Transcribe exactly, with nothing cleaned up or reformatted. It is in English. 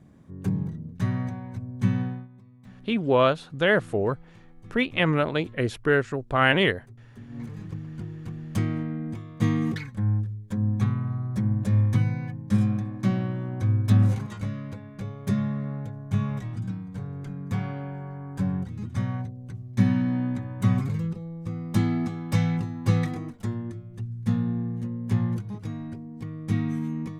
He was, therefore, preeminently a spiritual pioneer.